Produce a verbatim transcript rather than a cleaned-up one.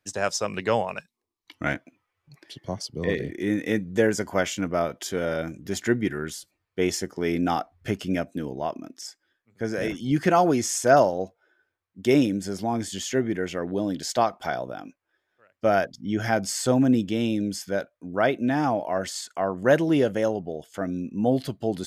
to have something to go on it. Right. It's a possibility. It, it, it, there's a question about uh, distributors basically not picking up new allotments, because yeah. you can always sell games as long as distributors are willing to stockpile them. Correct. But you had so many games that right now are are readily available from multiple